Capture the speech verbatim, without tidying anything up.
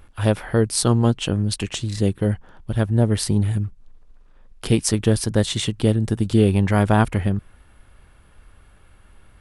I have heard so much of Mister Cheesacre, but have never seen him. Kate suggested that she should get into the gig and drive after him.